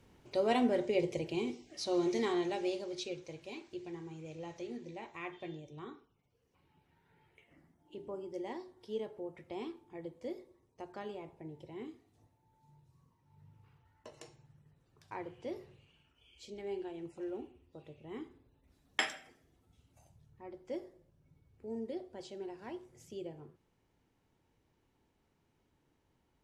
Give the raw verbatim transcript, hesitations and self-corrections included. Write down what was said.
துவரம் பருப்பு எடுத்திருக்கேன். ஸோ வந்து நான் நல்லா வேக வச்சு எடுத்திருக்கேன். இப்போ நம்ம இது எல்லாத்தையும் இதில் ஆட் பண்ணிடலாம். இப்போது இதில் கீரை போட்டுட்டேன். அடுத்து தக்காளி ஆட் பண்ணிக்கிறேன். அடுத்து சின்ன வெங்காயம் ஃபுல்லும் போட்டுக்கிறேன். அடுத்து பூண்டு, பச்சை மிளகாய், சீரகம்.